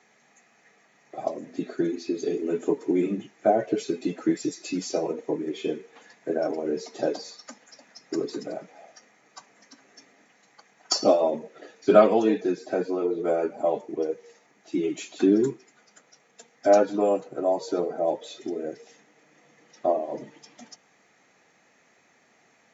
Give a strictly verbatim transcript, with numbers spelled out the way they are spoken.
um, decreases a lymphopoietin factor, so decreases T cell inflammation, and that one is tezolizumab. Um, so not only does tezolizumab help with T H two asthma, it also helps with um,